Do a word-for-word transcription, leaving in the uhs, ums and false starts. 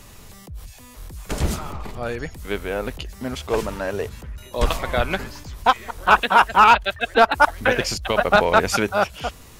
Aivi. Vivianillekin miinus kolme neljä. Ootapa käynyt. Mietiks se skope pohjas vittu?